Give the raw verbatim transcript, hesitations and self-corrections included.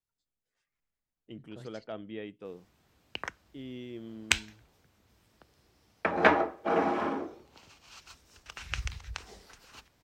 Incluso Coche. la cambié y todo. Y...